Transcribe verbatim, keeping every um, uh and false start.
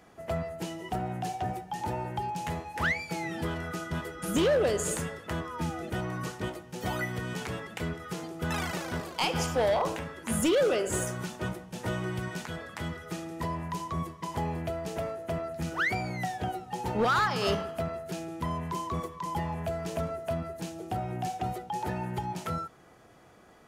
Xerus. X for Xerus. Y.